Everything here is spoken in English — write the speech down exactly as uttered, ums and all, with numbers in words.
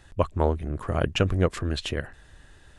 Buck Mulligan cried, jumping up from his chair.